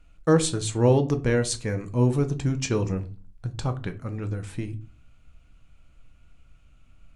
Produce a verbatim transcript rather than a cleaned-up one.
Ursus rolled the bearskin over the two children and tucked it under their feet.